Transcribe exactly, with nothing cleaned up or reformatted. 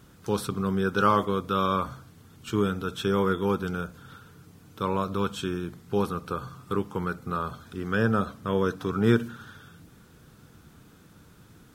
Posebno mi je drago da čujem da će i ove godine doći poznata rukometna imena na ovaj turnir.